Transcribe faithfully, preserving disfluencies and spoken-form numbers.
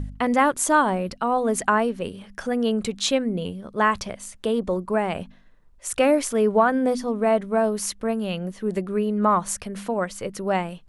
And outside all is ivy, clinging to chimney, lattice, gable grey. Scarcely one little red rose springing through the green moss can force its way.